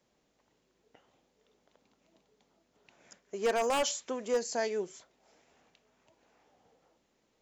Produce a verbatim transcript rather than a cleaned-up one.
ералаш студия союз